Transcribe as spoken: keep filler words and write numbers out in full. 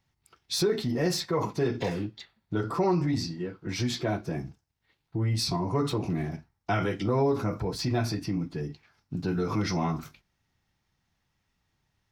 Ceux qui escortaient Paul le conduisirent jusqu'à Athènes, puis s'en retournèrent avec l'ordre pour Silas et Timothée de le rejoindre.